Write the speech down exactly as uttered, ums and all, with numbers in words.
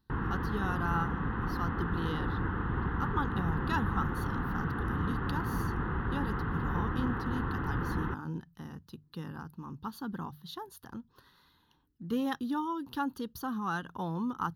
att göra så att det blir att man ökar chansen för att kunna lyckas, göra ett bra intryck, att arbetsgivaren eh, tycker att man passar bra för tjänsten. Det jag kan tipsa här om att